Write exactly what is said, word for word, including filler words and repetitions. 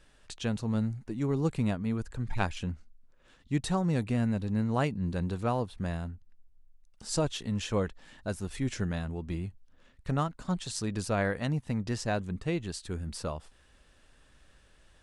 gentlemen, that you are looking at me with compassion. You tell me again that an enlightened and developed man, such, in short, as the future man will be, cannot consciously desire anything disadvantageous to himself.